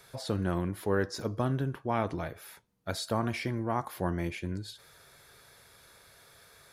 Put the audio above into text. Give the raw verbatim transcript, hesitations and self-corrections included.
Also known for its abundant wildlife, astonishing rock formations,